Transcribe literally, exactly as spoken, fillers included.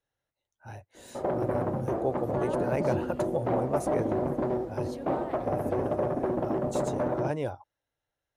はい。まあ、何のね、孝行もできてないかなとも思いますけれどもね。はい。ええ、まあ、父や母には